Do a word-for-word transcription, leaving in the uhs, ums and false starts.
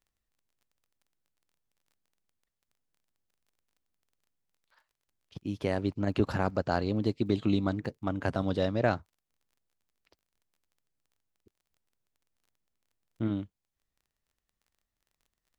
ठीक है, अब इतना क्यों खराब बता रही है मुझे कि बिल्कुल ही मन मन खत्म हो जाए मेरा। हम्म।